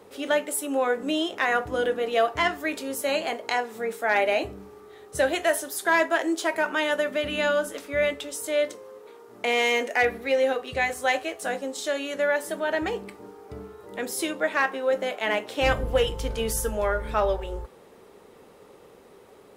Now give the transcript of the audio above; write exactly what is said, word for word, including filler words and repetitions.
If you'd like to see more of me, I upload a video every Tuesday and every Friday. So hit that subscribe button, check out my other videos if you're interested. And I really hope you guys like it so I can show you the rest of what I make. I'm super happy with it and I can't wait to do some more Halloween.